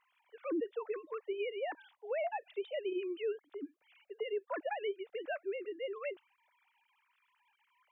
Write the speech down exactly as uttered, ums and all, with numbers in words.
From the Tokyo area, we officially induced them. The report only is got made, then went.